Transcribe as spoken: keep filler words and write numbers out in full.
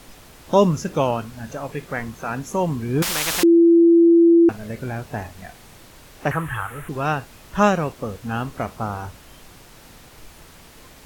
ต้มซะก่อนอาจจะเอาไปแกว่งสารส้มหรือแม้กระทั่งอะไรก็แล้วแต่เนี่ยแต่คำถามก็คือว่าถ้าเราเปิดน้ำประปา